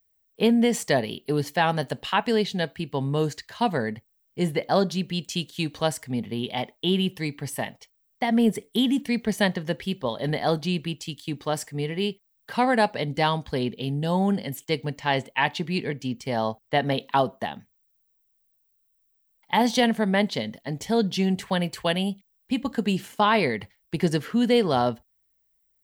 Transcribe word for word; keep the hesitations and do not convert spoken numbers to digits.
In this study, it was found that the population of people most covered is the L G B T Q plus community at eighty-three percent. That means eighty-three percent of the people in the L G B T Q plus community covered up and downplayed a known and stigmatized attribute or detail that may out them. As Jennifer mentioned, until June twenty twenty, people could be fired because of who they love